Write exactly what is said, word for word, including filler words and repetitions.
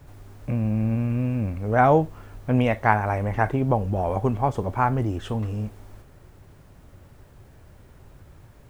อืมแล้วมันมีอาการอะไรไหมครับที่บ่งบอกว่าคุณพ่อสุขภาพไม่ดีช่วงนี้